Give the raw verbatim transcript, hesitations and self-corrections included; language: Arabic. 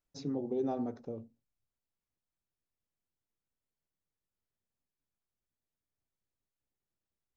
المقبلين على المكتبة.